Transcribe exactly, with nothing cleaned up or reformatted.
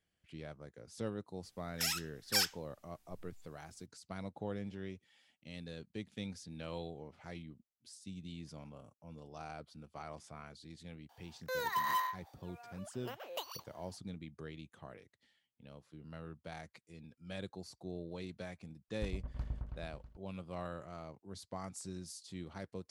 if you have like a cervical spine injury or cervical or uh, upper thoracic spinal cord injury. And the big things to know of how you see these on the on the labs and the vital signs. These are going to be patients that are going to be hypotensive, but they're also going to be bradycardic. You know, if we remember back in medical school, way back in the day, that one of our uh, responses to hypotension